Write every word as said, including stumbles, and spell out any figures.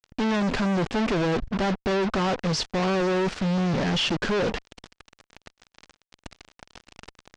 And come to think of it, that boat got as far away from me as she could.